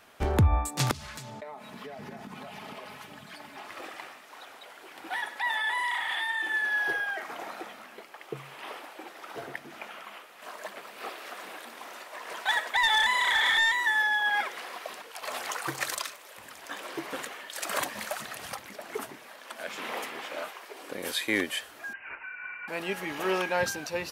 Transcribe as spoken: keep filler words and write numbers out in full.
Ya, ya, ya. Thing is huge. Man, you'd be really nice and tasty.